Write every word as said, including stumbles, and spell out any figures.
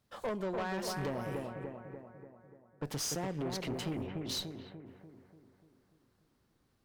On the last day, but the sad news continues.